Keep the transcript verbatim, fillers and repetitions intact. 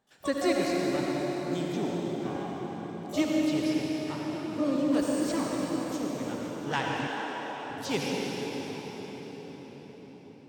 在这个时候呢，你就啊接不接受啊，用一个思想的智慧呢来接受。